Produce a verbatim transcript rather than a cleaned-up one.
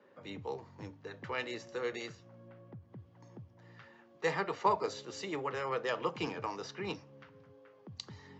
people in their twenties, thirties, they have to focus to see whatever they're looking at on the screen.